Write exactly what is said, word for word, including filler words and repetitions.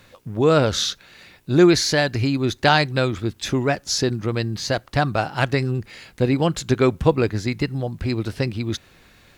Worse, Lewis said he was diagnosed with Tourette's syndrome in September, adding that he wanted to go public as he didn't want people to think he was